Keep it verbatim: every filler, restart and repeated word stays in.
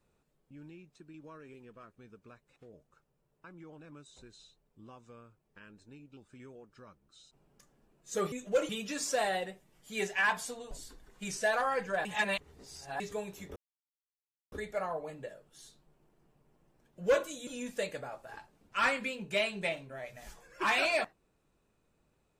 You need to be worrying about me, the Black Hawk. I'm your nemesis, lover, and needle for your drugs. So he, what he just said, he is absolute. He said our address, and he's going to creep in our windows. What do you think about that? I am being gangbanged right now. I am.